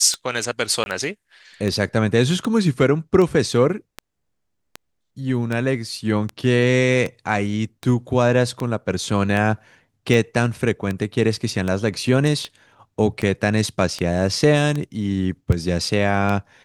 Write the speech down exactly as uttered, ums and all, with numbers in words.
con esa persona, ¿sí? Exactamente. Eso es como si fuera un profesor y una lección que ahí tú cuadras con la persona qué tan frecuente quieres que sean las lecciones o qué tan espaciadas sean y pues ya sea